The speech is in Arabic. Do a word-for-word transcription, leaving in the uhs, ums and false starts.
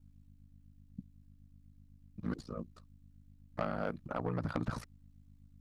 بالضبط. فأول ما دخلت خس